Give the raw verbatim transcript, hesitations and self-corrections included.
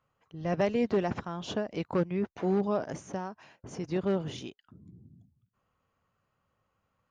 La vallée de la Franche est connue pour sa sidérurgie.